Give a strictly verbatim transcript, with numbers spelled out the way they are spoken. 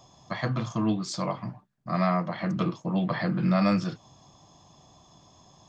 بحب الخروج الصراحة. أنا بحب الخروج، بحب إن أنا أنزل